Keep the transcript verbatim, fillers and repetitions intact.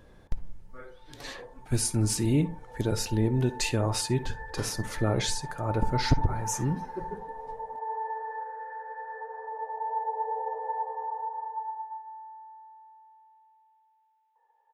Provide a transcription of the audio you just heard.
Wissen Sie, wie das lebende Tier aussieht, dessen Fleisch Sie gerade verspeisen?